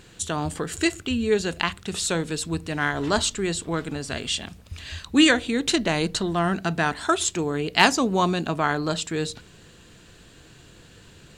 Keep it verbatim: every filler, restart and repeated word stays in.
for fifty years of active service within our illustrious organization. We are here today to learn about her story as a woman of our illustrious